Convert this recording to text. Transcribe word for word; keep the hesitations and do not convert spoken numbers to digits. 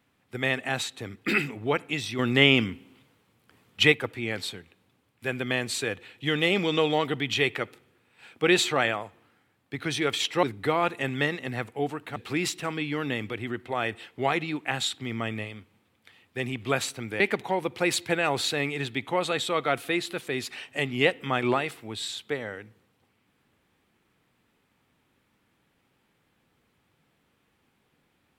The man asked him, "What is your name?" "Jacob," he answered. Then the man said, "Your name will no longer be Jacob, but Israel, because you have struggled with God and men and have overcome. Please tell me your name." But he replied, "Why do you ask me my name?" Then he blessed him there. Jacob called the place Peniel, saying, "It is because I saw God face to face, and yet my life was spared."